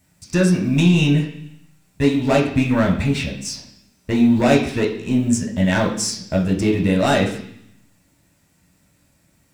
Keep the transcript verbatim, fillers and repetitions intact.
It doesn't mean that you like being around patients, that you like the ins and outs of the day-to-day life.